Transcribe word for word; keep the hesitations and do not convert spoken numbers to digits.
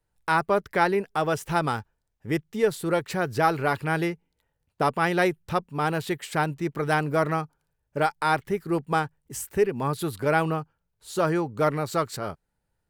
आपतकालीन अवस्थामा वित्तीय सुरक्षा जाल राख्नाले तपाईँलाई थप मानसिक शान्ति प्रदान गर्न र आर्थिक रूपमा स्थिर महसुस गराउन सहयोग गर्न सक्छ।